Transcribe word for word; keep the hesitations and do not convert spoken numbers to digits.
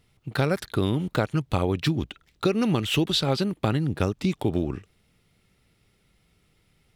غلط کٲم کرنہٕ باوجود کٔر نہٕ منصوبہٕ سازن پنٕنۍ غلطی قبول۔